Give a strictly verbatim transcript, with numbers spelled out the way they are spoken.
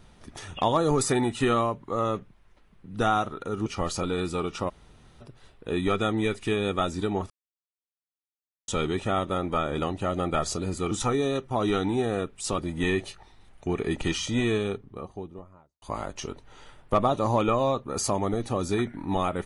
آقای حسینی کیا در رو چهار سال هزار و چهار یادم میاد که وزیر محترم مصاحبه کردن و اعلام کردن در سال هزار روزهای پایانی سال یک قرعه کشی خودرو خواهد شد و بعد حالا سامانه تازه معرفی